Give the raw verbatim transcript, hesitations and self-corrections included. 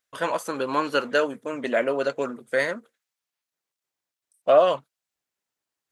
فخم أصلًا بالمنظر ده ويكون بالعلو ده كله، فاهم؟ آه.